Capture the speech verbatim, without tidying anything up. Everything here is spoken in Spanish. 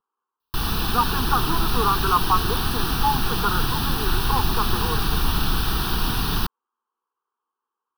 Las tentaciones durante la pandemia entonces se resumen en dos categorías.